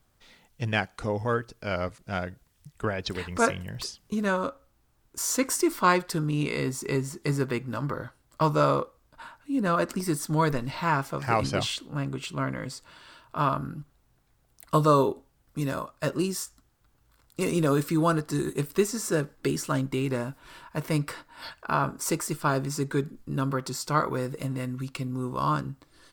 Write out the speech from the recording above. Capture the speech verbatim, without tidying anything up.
in that cohort of uh, graduating but, seniors. You know, sixty-five to me is is is a big number. Although, you know, at least it's more than half of How the English so? language learners. Um, although, you know, at least, you know, if you wanted to, if this is a baseline data, I think um, sixty-five is a good number to start with, and then we can move on